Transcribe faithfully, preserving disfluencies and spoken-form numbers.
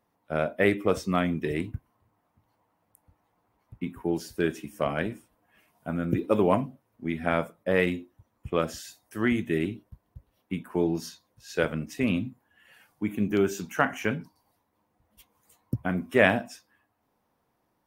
uh, a plus nine d equals thirty-five. And then the other one, we have a plus three d equals seventeen. We can do a subtraction and get